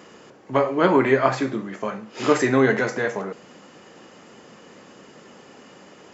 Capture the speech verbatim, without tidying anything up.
But why would they ask you to refund? Because they know you're just there for the